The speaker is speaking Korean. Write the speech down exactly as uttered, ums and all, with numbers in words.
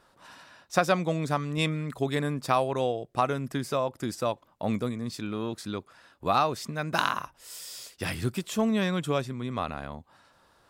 사삼공삼 님 고개는 좌우로 발은 들썩들썩 엉덩이는 실룩실룩. 와우 신난다. 야 이렇게 추억여행을 좋아하시는 분이 많아요.